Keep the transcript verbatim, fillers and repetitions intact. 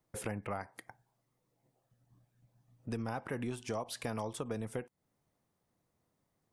different track. The map reduced jobs can also benefit